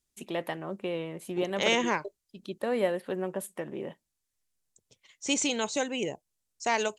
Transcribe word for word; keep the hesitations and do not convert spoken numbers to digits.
bicicleta, ¿no? Que si bien aprendiste chiquito, ya después nunca se te olvida. Sí, sí, no se olvida. O sea, lo